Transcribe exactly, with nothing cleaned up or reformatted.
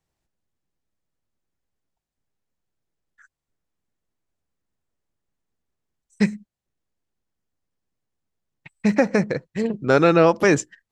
No, no, no, pues